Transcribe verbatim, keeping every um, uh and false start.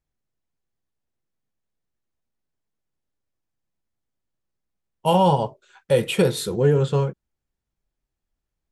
哦，哎，确实，我有时候